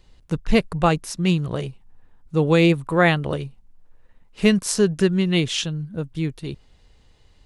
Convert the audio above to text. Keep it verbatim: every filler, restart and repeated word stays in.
The pick bites meanly, the wave grandly, hints a diminution of beauty.